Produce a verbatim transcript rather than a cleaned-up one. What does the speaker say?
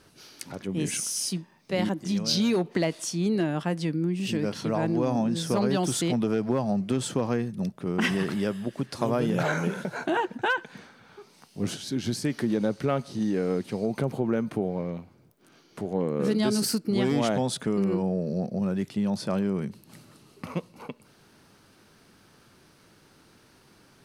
Radio Muge. Et super D J ouais. au platine, Radio Muge. Il va qui falloir va boire en une soirée ambiancer. Tout ce qu'on devait boire en deux soirées. Donc il euh, y, y a beaucoup de travail. Moi, je, je sais qu'il y en a plein qui euh, qui n'auront aucun problème pour euh, pour euh, venir de... nous soutenir. Oui, ouais. je pense qu'on mmh. on a des clients sérieux. Oui.